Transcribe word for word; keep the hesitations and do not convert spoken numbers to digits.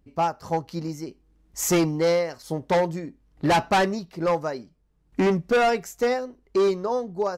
pas tranquillisé. Ses nerfs sont tendus. La panique l'envahit. Une peur externe et une angoisse